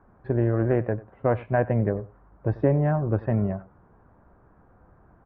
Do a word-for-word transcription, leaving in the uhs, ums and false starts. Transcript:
related thrush nightingale, Leucaena leucaena.